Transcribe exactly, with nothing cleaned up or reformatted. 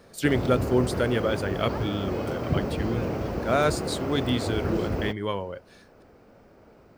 ستريمينج بلاتفورمز ثانيه بقى زي ابل واي تيون كاست وديزر وانغامي و و